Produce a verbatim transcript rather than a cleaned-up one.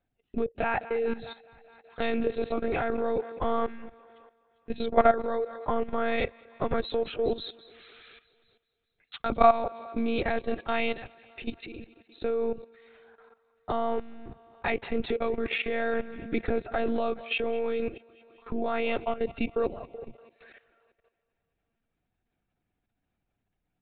with that is, and this is something I wrote, um, this is what I wrote on my, on my socials about me as an I N F P T. So, um, I tend to overshare because I love showing who I am on a deeper level.